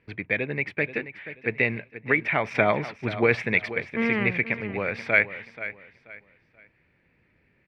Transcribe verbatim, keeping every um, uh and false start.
a bit better than expected, but then retail sales was worse than expected, significantly worse. So